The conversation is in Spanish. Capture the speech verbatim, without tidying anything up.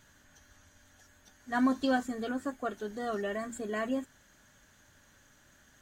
La motivación de los acuerdos de doble arancelaria